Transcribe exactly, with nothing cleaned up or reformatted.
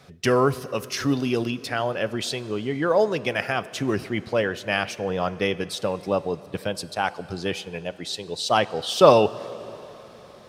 dearth of truly elite talent every single year, you're only going to have two or three players nationally on David Stone's level at the defensive tackle position in every single cycle. So